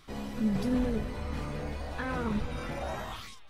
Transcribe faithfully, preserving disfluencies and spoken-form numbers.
deux, un.